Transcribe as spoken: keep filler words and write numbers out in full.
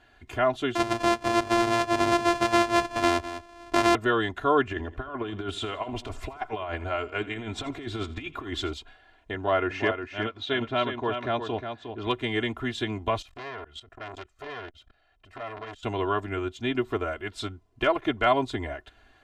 The counselors not very encouraging. Apparently, there's uh, almost a flat line, uh, in, in some cases decreases in ridership. ridership. And at the same time, of course, time, council, of course, council is looking at increasing bus fares, transit fares, to try to raise some of the revenue that's needed for that. It's a delicate balancing act.